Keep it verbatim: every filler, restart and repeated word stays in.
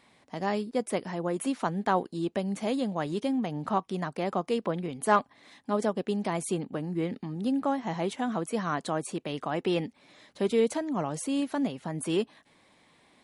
大家一直係為之奮鬥，而並且認為已經明確建立嘅一個基本原則。歐洲嘅邊界線永遠唔應該係喺窗口之下再次被改變。隨住親俄羅斯分離分子